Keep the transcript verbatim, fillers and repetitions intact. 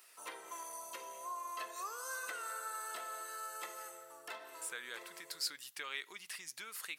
Salut à toutes et tous auditeurs et auditrices de Fréquence